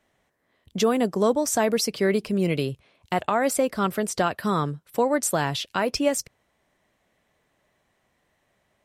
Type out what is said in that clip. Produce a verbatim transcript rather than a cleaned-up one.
Join a global cybersecurity community at rsaconference.com forward slash ITS.